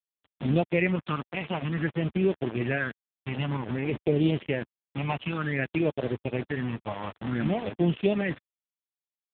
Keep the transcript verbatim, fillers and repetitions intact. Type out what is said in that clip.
No queremos sorpresas en ese sentido porque ya tenemos experiencias demasiado negativas para que se reiteren en el trabajo. ¿No? Funciona